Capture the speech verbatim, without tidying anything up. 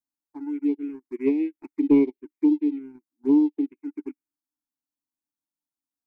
cómo iría con las autoridades, haciendo reflexión del nuevo contingente político.